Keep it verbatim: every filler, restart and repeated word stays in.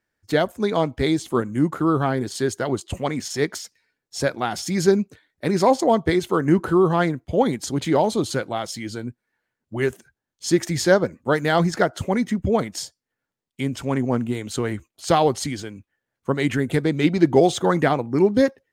Definitely on pace for a new career high in assists. That was twenty-six set last season. And he's also on pace for a new career high in points, which he also set last season with sixty-seven. Right now, he's got twenty-two points in twenty-one games. So a solid season from Adrian Kempe. Maybe the goal scoring down a little bit,